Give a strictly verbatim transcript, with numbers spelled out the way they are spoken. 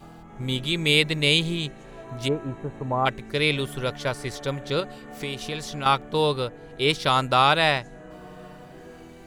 मिगी मेद नेईं ही जे इस स्मार्ट घरेलू सुरक्षा सिस्टम च फेशियल शनाखत होग। एह् शानदार ऐ!